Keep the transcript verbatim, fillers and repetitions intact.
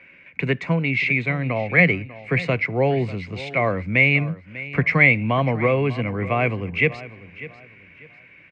to the Tonys she's earned already for such roles as the star of Mame, portraying Mama Rose in a revival of Gypsy,